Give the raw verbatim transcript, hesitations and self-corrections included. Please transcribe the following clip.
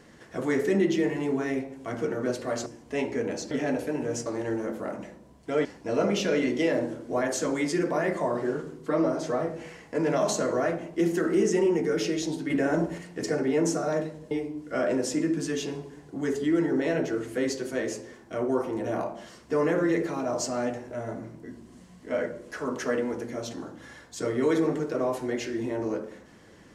Have we offended you in any way by putting our best price on? Thank goodness. You hadn't offended us on the internet front. No. Now let me show you again why it's so easy to buy a car here from us, right? And then also, right, if there is any negotiations to be done, it's going to be inside uh, in a seated position with you and your manager face to face uh, working it out. Don't ever get caught outside um, uh, curb trading with the customer. So you always want to put that off and make sure you handle it